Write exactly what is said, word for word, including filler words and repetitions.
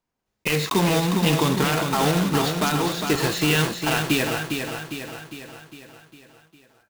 Es común encontrar aún los pagos que se hacían a la tierra.